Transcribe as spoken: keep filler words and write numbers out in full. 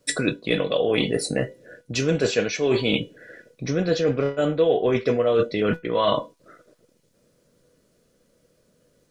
作るっていうのが多いですね。自分たちの商品、自分たちのブランドを置いてもらうっていうよりは、